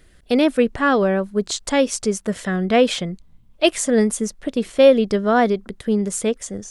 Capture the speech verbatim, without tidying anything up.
In every power of which taste is the foundation, excellence is pretty fairly divided between the sexes.